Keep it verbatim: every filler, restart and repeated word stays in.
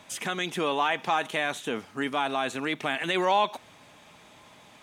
coming to a live podcast of Revitalize and Replant, and they were all